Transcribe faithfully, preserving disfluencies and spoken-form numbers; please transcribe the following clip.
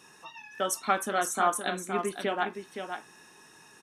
those parts of those ourselves parts of and ourselves really feel and that really feel that